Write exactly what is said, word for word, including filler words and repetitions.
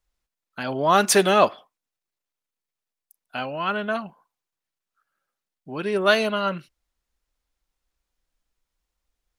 I want to know. I want to know. What are you laying on?